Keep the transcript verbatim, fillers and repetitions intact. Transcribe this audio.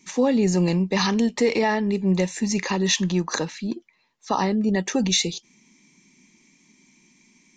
Vorlesungen behandelte er neben der physikalischen Geographie vor allem die Naturgeschichte.